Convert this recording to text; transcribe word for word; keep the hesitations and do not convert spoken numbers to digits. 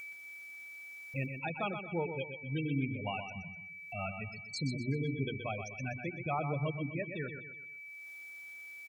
And I found a quote that really means a lot to me. Uh, it's some really good advice, and I think God will help you get there.